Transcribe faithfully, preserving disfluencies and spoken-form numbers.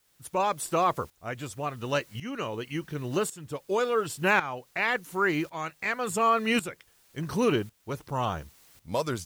It's Bob Stauffer. I just wanted to let you know that you can listen to Oilers Now ad-free on Amazon Music, included with Prime. Mother's